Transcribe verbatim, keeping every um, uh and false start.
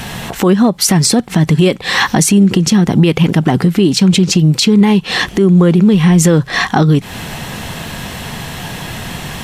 phối hợp sản xuất và thực hiện. À, xin kính chào tạm biệt, hẹn gặp lại quý vị trong chương trình trưa nay từ mười đến mười hai giờ. À, gửi